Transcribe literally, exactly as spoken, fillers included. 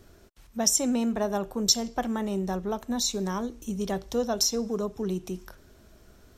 Va ser membre del Consell Permanent del Bloc Nacional i director del seu buró polític.